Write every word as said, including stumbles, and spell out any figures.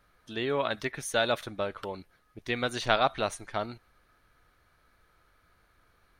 Leo ein dickes Seil auf dem Balkon, mit dem er sich herablassen kann.